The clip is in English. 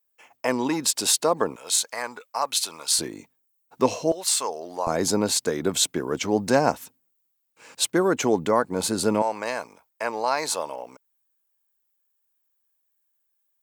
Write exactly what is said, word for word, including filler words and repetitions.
and leads to stubbornness and obstinacy. The whole soul lies in a state of spiritual death. Spiritual darkness is in all men and lies on all men.